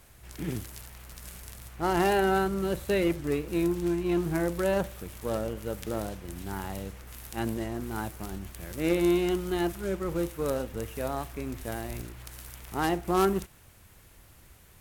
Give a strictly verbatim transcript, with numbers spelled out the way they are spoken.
A hand the sabre in her breast, which was a bloody knife, and then I plunged her in that river, which was a shocking sight. I plunged